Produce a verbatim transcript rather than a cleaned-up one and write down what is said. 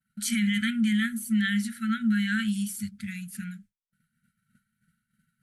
Çevreden gelen sinerji falan bayağı iyi hissettiriyor insana.